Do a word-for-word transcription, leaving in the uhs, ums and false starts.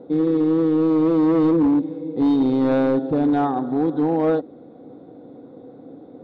إياك نعبد و